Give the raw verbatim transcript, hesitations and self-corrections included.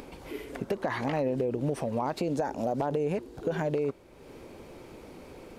Thì tất cả cái này đều được mô phỏng hóa trên dạng là ba D hết, cứ hai D.